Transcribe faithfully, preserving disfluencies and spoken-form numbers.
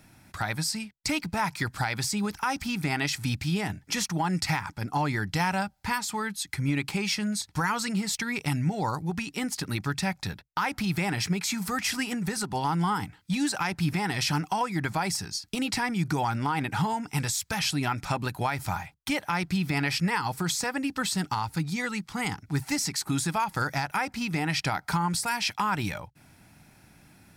Privacy? Take back your privacy with IPVanish V P N. Just one tap and all your data, passwords, communications, browsing history, and more will be instantly protected. IPVanish makes you virtually invisible online. Use IPVanish on all your devices, anytime you go online at home, and especially on public Wi-Fi. Get IPVanish now for seventy percent off a yearly plan with this exclusive offer at ipvanish dot com slash audio.